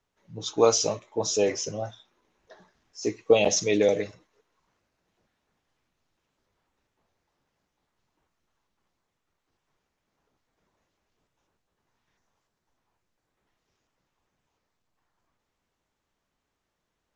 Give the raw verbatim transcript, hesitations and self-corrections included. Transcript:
musculação que consegue, você não é? Você que conhece melhor aí.